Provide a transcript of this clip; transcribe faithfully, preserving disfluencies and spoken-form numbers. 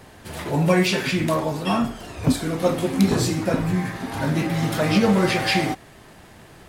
On va les chercher malheureusement, parce que notre entreprise s'est étendue dans des pays étrangers, on va les chercher.